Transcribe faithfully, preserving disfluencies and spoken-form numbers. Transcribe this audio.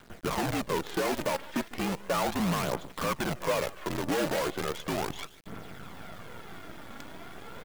The Home Depot sells about fifteen thousand miles of carpeted product from the roll bars in our stores.